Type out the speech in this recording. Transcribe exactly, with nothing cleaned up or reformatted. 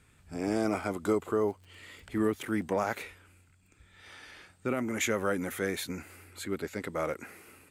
And I have a GoPro Hero three Black that I'm going to shove right in their face and see what they think about it.